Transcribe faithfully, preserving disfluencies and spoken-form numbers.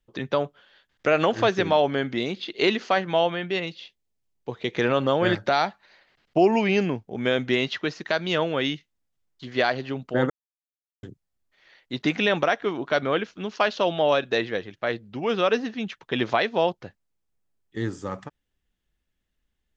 Então, para não fazer mal Perfeito. ao meio ambiente, ele faz mal ao meio ambiente. Porque, querendo ou não, ele É, tá poluindo o meio ambiente com esse caminhão aí que viaja de um é ponto. E tem que lembrar que o o caminhão ele não faz só uma hora e dez viagens, ele faz duas horas e vinte, porque ele vai e volta. exatamente.